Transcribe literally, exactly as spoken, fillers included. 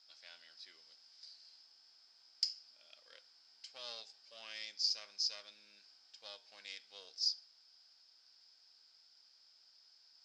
a family or two. But, uh, we're at twelve point seven seven, twelve point eight volts.